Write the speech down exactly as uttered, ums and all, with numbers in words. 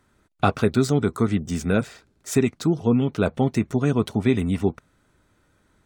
Après deux ans de covid dix-neuf, Selectour remonte la pente et pourrait retrouver les niveaux